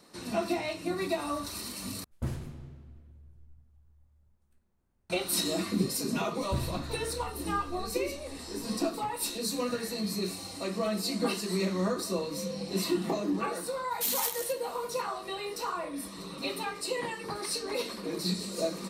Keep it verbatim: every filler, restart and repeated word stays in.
Okay, here we go. It's... Yeah, this is not well fun. This one's not working? This is tough. What? This is one of those things that, like Ryan Seacrest said, we have rehearsals. This would probably work. I swear I tried this in the hotel a million times. It's our tenth anniversary. It's just, uh,